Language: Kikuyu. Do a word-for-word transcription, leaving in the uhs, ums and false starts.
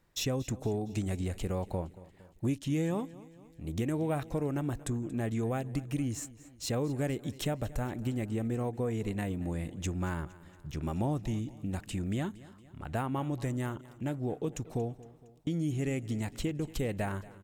cia utuko nginyagia kiroko. Wiki iyo ningĩ nĩ gũgakorwo na matu na riũa degrees cia ũrugarĩ ikiambata nginyagia mĩrongo ĩrĩ na ĩmwe Jumaa, Jumamothi na Kiumia mathaa ma mũthenya naguo utuko inyihĩre nginya kĩndũ kenda